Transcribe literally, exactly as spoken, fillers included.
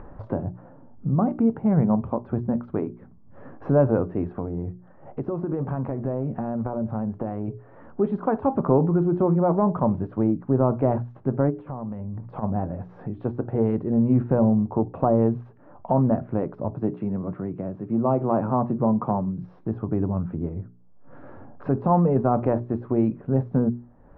might be appearing on Plot Twist next week. So there's a little tease for you. It's also been Pancake Day and Valentine's Day, which is quite topical because we're talking about rom-coms this week with our guest, the very charming Tom Ellis, who's just appeared in a new film called Players on Netflix opposite Gina Rodriguez. If you like light-hearted rom-coms, this will be the one for you. So Tom is our guest this week. Listeners,